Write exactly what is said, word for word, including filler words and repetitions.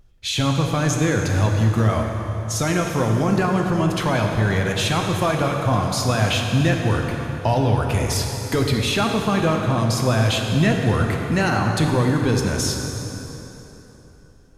Shopify's there to help you grow. Sign up for a one dollar per month trial period at shopify.com slash network, all lowercase. Go to shopify.com slash network now to grow your business.